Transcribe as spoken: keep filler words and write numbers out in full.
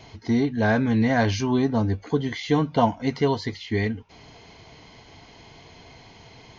l'a amené à jouer dans des productions tant hétérosexuelles.